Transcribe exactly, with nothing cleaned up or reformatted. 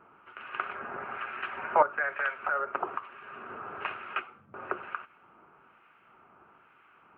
four ten ten seven.